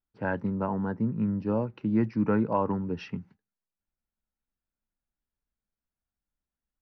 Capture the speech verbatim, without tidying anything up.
کردین و اومدین اینجا که یه جورایی آروم بشین.